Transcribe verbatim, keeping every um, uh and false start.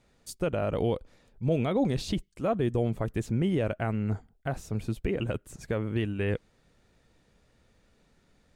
där, och många gånger kittlade ju de faktiskt mer än S M C-spelet, ska villig.